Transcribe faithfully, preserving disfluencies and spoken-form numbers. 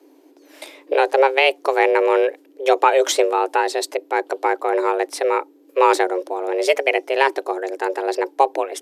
No tämä Veikko Vennamon jopa yksinvaltaisesti paikkapaikoin hallitsema maaseudun puolue, niin sitä pidettiin lähtökohdiltaan tällaisena populistisena